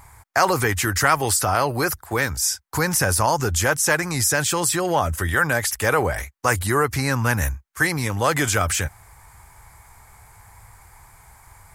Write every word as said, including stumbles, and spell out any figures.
Elevate your travel style with Quince. Quince has all the jet-setting essentials you'll want for your next getaway, like European linen, premium luggage option.